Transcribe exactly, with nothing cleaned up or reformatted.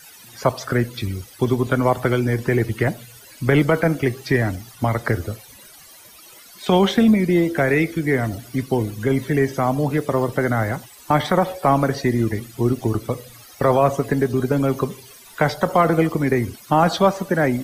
Subscribe ചെയ്യൂ. പുതുപുത്തൻ വാർത്തകൾ നേരത്തെ ലഭിക്കാൻ ബെൽ ബട്ടൺ ക്ലിക്ക് ചെയ്യാൻ മറക്കരുത്. സോഷ്യൽ മീഡിയയെ കരയിക്കുകയാണ് ഇപ്പോൾ ഗൾഫിലെ സാമൂഹ്യ പ്രവർത്തകനായ അഷറഫ് താമരശ്ശേരിയുടെ ഒരു കുറിപ്പ്. പ്രവാസത്തിന്റെ ദുരിതങ്ങൾക്കും കഷ്ടപ്പാടുകൾക്കുമിടയിൽ ആശ്വാസത്തിനായി